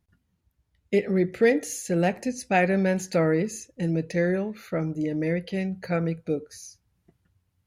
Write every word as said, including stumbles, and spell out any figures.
It reprints selected Spider-Man stories and material from the American comic books.